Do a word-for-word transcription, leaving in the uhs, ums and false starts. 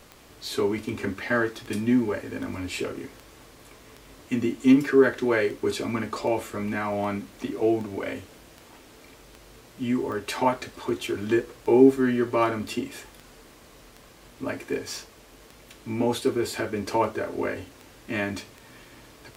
so we can compare it to the new way that I'm going to show you. In the incorrect way, which I'm going to call from now on the old way, you are taught to put your lip over your bottom teeth, like this. Most of us have been taught that way, and the